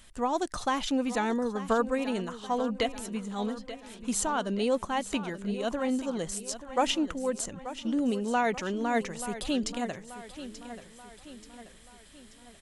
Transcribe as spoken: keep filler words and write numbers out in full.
Through all the clashing of his armor reverberating in the hollow depths of his helmet, he saw the mail-clad figure from the other end of the lists, rushing towards him, looming larger and larger as they came together.